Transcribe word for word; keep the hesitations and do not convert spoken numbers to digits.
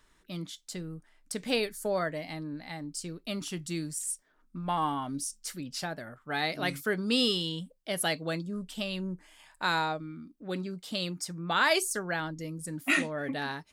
in, to to pay it forward and and to introduce moms to each other, right? Mm-hmm. Like for me, it's like when you came um when you came to my surroundings in Florida,